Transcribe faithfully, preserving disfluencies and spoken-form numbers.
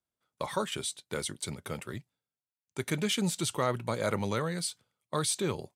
the harshest deserts in the country, the conditions described by Adam Malarius are still